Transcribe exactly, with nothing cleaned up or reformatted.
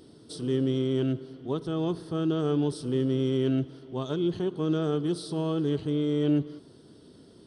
مسلمين وتوفنا مسلمين وألحقنا بالصالحين.